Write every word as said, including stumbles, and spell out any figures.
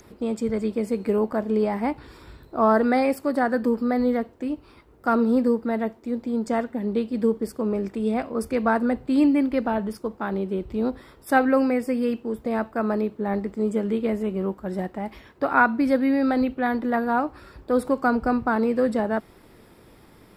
इतनी अच्छी तरीके से ग्रो कर लिया है। और मैं इसको ज़्यादा धूप में नहीं रखती, कम ही धूप में रखती हूँ, तीन चार घंटे की धूप इसको मिलती है। उसके बाद मैं तीन दिन के बाद इसको पानी देती हूँ। सब लोग मेरे से यही पूछते हैं आपका मनी प्लांट इतनी जल्दी कैसे ग्रो कर जाता है। तो आप भी जब भी मनी प्लांट लगाओ तो उसको कम कम पानी दो, ज़्यादा